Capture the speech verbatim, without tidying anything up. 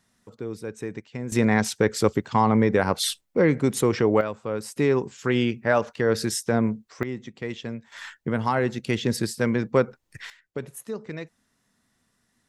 of those, let's say, the Keynesian aspects of economy. They have very good social welfare, still free healthcare system, free education, even higher education system, but but it's still connected